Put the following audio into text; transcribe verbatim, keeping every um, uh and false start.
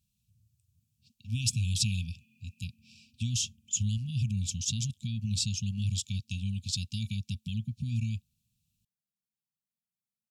Viestihän on selvä, että jos sulla on mahdollisuus, sä asut kaupungissa ja sulla on mahdollisuus käyttää julkisia tai käyttää polkupyörää,